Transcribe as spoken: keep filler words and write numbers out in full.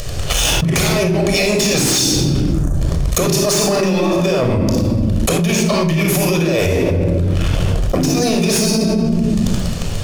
Be kind, don't be anxious. Go tell someone you love them. Go do something beautiful today. I'm telling you, this is